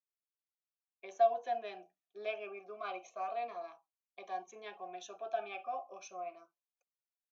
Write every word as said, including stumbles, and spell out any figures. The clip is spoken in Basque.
Ezagutzen den lege bildumarik zaharrena da, eta antzinako Mesopotamiako osoena.